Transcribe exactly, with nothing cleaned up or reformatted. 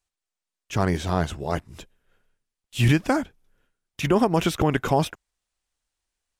Johnny's eyes widened. You did that? Do you know how much it's going to cost?